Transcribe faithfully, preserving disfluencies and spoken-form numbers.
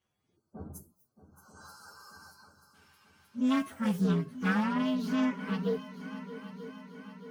La troisième page avec